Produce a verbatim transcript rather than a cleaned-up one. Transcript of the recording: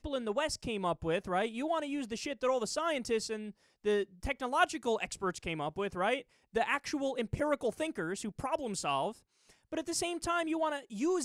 people in the West came up with, right? You want to use the shit that all the scientists and the technological experts came up with, right? The actual empirical thinkers who problem solve. But at the same time, you want to use